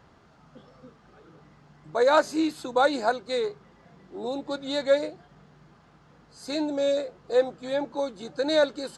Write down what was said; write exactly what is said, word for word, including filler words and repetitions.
बयासी सूबाई हल्के नून को दिए गए। सिंध में एम क्यू एम को जितने हल्के